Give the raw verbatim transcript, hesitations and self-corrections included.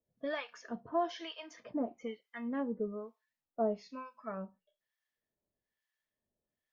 The lakes are partially interconnected and navigable by small craft.